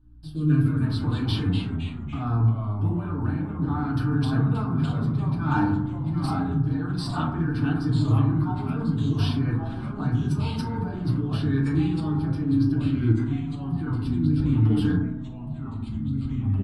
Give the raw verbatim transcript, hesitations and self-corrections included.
infinite explanation. Um, but when a random guy on Twitter said, "No, the hell is a good guy?" he decided there to stop in their tracks and so you call that was bullshit. Like this whole thing is bullshit, and Elon continues to be, you know, continues to be bullshit.